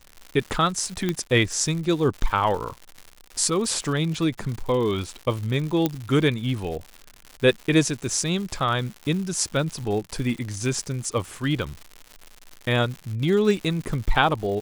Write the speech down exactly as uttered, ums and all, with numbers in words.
It constitutes a singular power, so strangely composed of mingled good and evil, that it is at the same time indispensable to the existence of freedom, and nearly incompatible